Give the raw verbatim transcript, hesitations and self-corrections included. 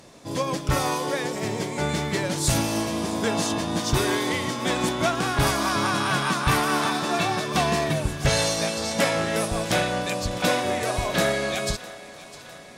For glory, yes, this dream is bright. That's a story of, that's a glory of, that's